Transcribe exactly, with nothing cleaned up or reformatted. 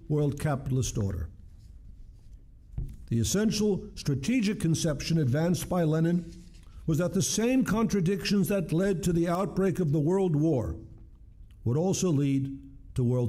world capitalist order. The essential strategic conception advanced by Lenin was that the same contradictions that led to the outbreak of the World War would also lead to world